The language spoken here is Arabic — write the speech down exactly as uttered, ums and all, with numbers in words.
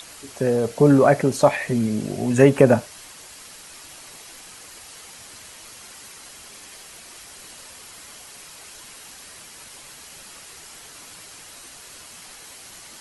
آه، كله اكل صحي وزي كده.